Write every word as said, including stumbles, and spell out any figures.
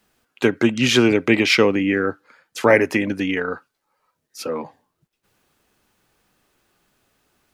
their big, usually their biggest show of the year. It's right at the end of the year. So